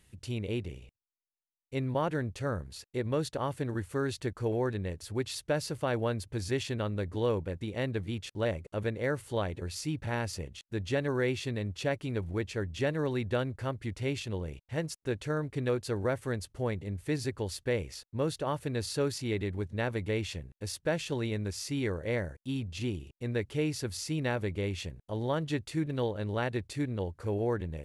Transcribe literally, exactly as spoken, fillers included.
eighteen eighty. In modern terms, it most often refers to coordinates which specify one's position on the globe at the end of each leg of an air flight or sea passage, the generation and checking of which are generally done computationally. Hence, the term connotes a reference point in physical space, most often associated with navigation, especially in the sea or air, for example, in the case of sea navigation, a longitudinal and latitudinal coordinate,